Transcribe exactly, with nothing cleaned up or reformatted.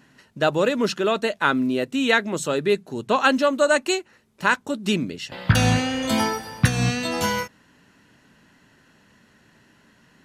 درباره مشکلات امنیتی یک مصاحبه کوتاه انجام داده که تقدیم میشه.